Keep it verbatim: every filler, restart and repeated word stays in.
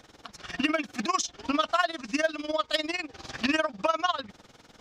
اللي ما نفذوش المطالب ديال المواطنين اللي ربما